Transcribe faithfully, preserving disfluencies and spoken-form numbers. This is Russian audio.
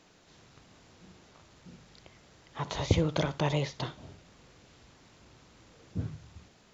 отсоси у тракториста